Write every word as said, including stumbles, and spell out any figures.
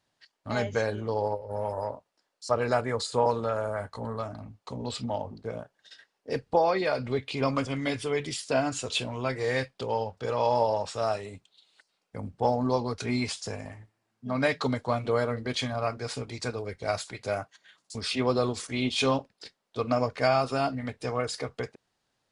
Non è Eh sì. bello fare l'aerosol eh, con, la- con lo smog. E poi a due chilometri e mezzo di distanza c'è un laghetto, però, sai, è un po' un luogo triste. Non è come quando ero invece in Arabia Saudita dove, caspita, uscivo dall'ufficio, tornavo a casa, mi mettevo le scarpette